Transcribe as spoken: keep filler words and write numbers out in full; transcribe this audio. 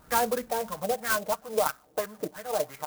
การบริการของพนักงานครับคุณหยาดเต็มสิบให้เท่าไหร่ดีครับ